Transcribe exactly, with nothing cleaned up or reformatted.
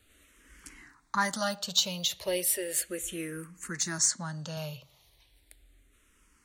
I'd like to change places with you for just one day.